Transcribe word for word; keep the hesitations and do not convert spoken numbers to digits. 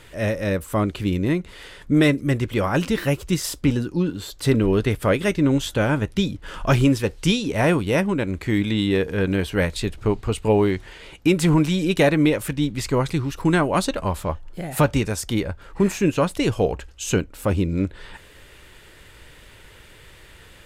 af, af, for en kvinde. Ikke? Men, men det bliver jo aldrig rigtig spillet ud til noget. Det får ikke rigtig nogen større værdi. Og hendes værdi er jo, ja, hun er den kølige uh, Nurse Ratched på, på Sprogø. Indtil hun lige ikke er det mere, fordi vi skal jo også lige huske, hun er jo også et offer yeah. for det, der sker. Hun synes også, det er hårdt synd for hende.